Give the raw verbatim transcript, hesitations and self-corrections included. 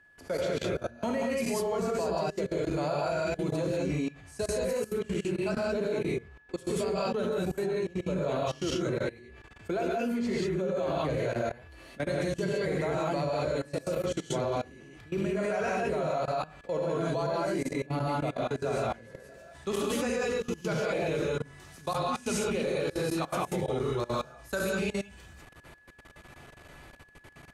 उन्होंने बोर्ड से बातचीत करके कहा वो जल्दी सक्सेसफुली खत्म करके उसके बाद तुरंत पूरे पर काम शुरू करेंगे। फिलहाल कन्फिगरेशन पर काम किया जा रहा है। मैंने बेशक पहचान बात करने से शुरुआत की, ये मेरा पहला तरीका था और दोबारा से आगे का इंतजार है। दोस्तों देखा जाए तो दूसरा कैरेक्टर बाकी सभी कैरेक्टर से काफी पॉपुलर हुआ। सभी ने